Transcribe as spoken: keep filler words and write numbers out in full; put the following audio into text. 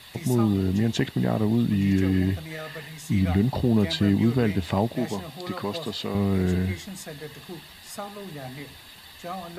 op mod mere end seks milliarder ud i, i lønkroner til udvalgte faggrupper. Det koster så... Øh,